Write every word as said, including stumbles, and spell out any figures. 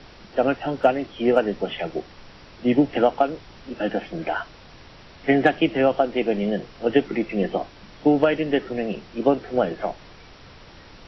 입장을 평가하는 기회가 될 것이라고 미국 백악관이 밝혔습니다. 벤 사키 백악관 대변인은 어제 브리핑에서 조 바이든 대통령이 이번 통화에서